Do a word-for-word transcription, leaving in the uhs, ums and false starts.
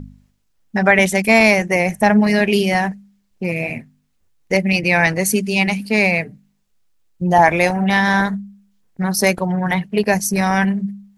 Me parece que debe estar muy dolida, que definitivamente sí tienes que darle una, no sé, como una explicación